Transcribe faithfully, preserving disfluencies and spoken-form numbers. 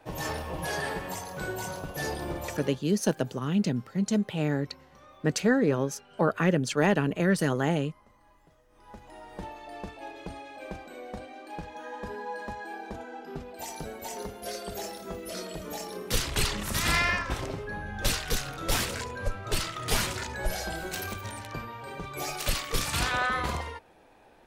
For the use of the blind and print impaired, materials or items read on Airs L A,